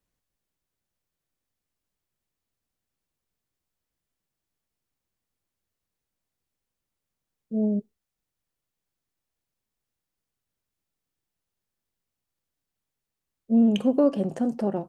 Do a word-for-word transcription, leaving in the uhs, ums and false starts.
음, 음, 그거 괜찮더라.